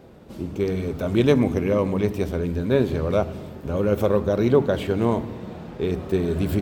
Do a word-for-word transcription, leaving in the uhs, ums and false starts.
y que también le hemos generado molestias a la Intendencia, ¿verdad? La obra del ferrocarril ocasionó este, dificultades.